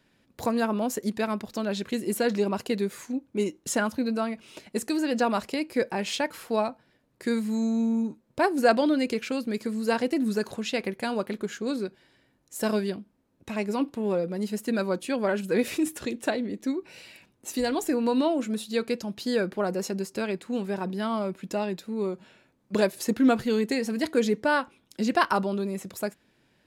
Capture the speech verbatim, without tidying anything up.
Premièrement, c'est hyper important de lâcher prise, et ça, je l'ai remarqué de fou, mais c'est un truc de dingue. Est-ce que vous avez déjà remarqué qu'à chaque fois que vous... pas vous abandonnez quelque chose, mais que vous arrêtez de vous accrocher à quelqu'un ou à quelque chose, ça revient. Par exemple, pour manifester ma voiture, voilà, je vous avais fait une story time et tout. Finalement, c'est au moment où je me suis dit, ok, tant pis pour la Dacia Duster et tout, on verra bien plus tard et tout. Bref, c'est plus ma priorité. Ça veut dire que j'ai pas, j'ai pas abandonné, c'est pour ça que...